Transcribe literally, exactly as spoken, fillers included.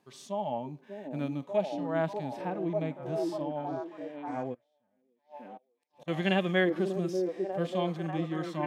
song, and then the question we're asking is, how do we make this song our? So if you're going to have a Merry Christmas, first song's going to be your song.